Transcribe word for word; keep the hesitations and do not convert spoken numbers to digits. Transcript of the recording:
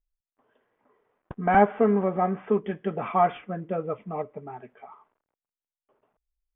Mason was unsuited to the harsh winters of North America.